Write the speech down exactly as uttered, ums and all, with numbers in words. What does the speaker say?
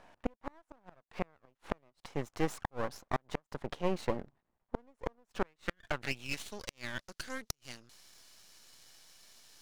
The apostle had apparently finished his discourse on justification when his illustration of the youthful heir occurred to him.